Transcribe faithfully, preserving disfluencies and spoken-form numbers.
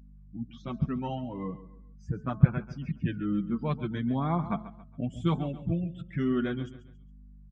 ou tout simplement euh, cet impératif qui est le devoir de mémoire, on se rend compte que la notion